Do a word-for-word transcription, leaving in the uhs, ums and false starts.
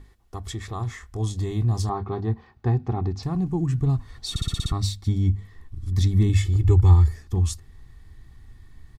Ta přišla až později na základě té tradice, nebo už byla součástí v dřívějších dobách toho?